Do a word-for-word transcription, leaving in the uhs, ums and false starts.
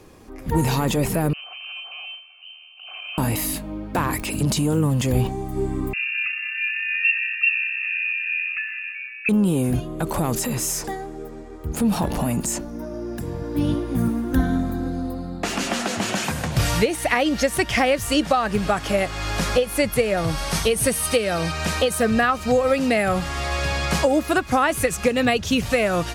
With Hydrotherm life back into your laundry. The new Aqueltis from Hotpoint. This ain't just a K F C bargain bucket. It's a deal. It's a steal. It's a mouth-watering meal. All for the price that's gonna make you feel